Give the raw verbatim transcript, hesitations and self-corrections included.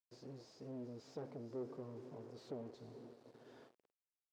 is in the second book of, of the Psalter.